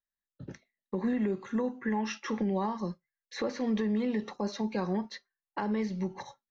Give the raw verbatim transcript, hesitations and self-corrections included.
Rue Le Clos Planche Tournoire, soixante-deux mille trois cent quarante Ametz-Boucres